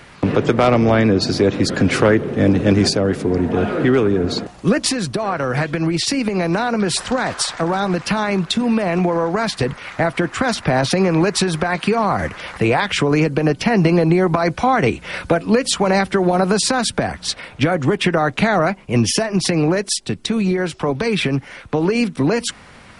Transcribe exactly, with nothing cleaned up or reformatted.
But the bottom line is, is that he's contrite and, and he's sorry for what he did. He really is. Litz's daughter had been receiving anonymous threats around the time two men were arrested after trespassing in Litz's backyard. They actually had been attending a nearby party, but Litz went after one of the suspects. Judge Richard Arcara, in sentencing Litz to two years probation, believed Litz